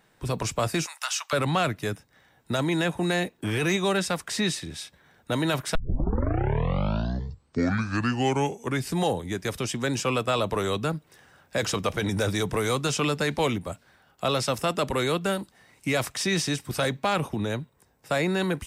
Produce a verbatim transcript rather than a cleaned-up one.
που θα προσπαθήσουν τα σούπερ μάρκετ να μην έχουν γρήγορες αυξήσεις, να μην αυξάνουν πολύ γρήγορο ρυθμό, γιατί αυτό συμβαίνει σε όλα τα άλλα προϊόντα, έξω από τα πενήντα δύο προϊόντα, σε όλα τα υπόλοιπα. Αλλά σε αυτά τα προϊόντα οι αυξήσεις που θα υπάρχουν θα είναι με πιο